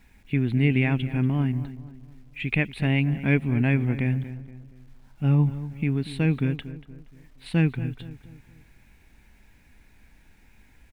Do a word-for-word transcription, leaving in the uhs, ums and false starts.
She was nearly out of her mind. She kept saying over and over again, "Oh, he was so good, so good."